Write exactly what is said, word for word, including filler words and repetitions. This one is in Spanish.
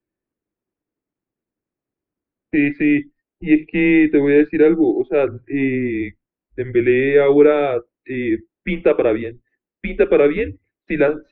Sí, sí, y es que te voy a decir algo, o sea, eh, Dembélé ahora eh, pinta para bien, pinta para bien si la,